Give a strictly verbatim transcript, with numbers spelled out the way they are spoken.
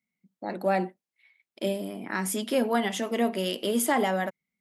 tal cual. Eh, así que bueno, yo creo que esa, la verdad.